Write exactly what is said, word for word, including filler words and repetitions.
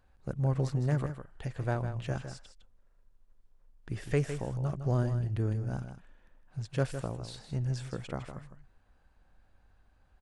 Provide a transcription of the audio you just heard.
Let mortals never take a vow in jest. Be faithful and not blind in doing that, as Jephthah was in his first offering.